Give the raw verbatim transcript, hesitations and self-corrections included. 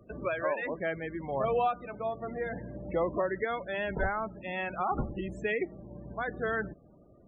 This way, ready? Oh, okay, maybe more. Pro walking, I'm going from here. Go, Carter, go, and bounce, and up. He's safe. My turn.